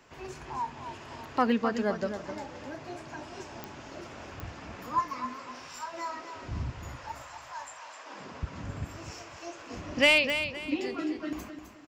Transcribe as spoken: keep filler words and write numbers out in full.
పగిలిపోతుంది అద్దం. రే